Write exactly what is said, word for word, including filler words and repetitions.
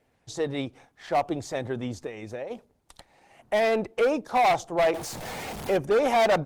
City shopping center these days, eh? And ACOST writes, if they had a